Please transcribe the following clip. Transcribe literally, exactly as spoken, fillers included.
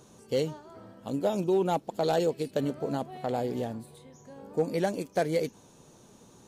Okay? Hanggang doon napakalayo, kita niyo po napakalayo yan. Kung ilang ektarya ito,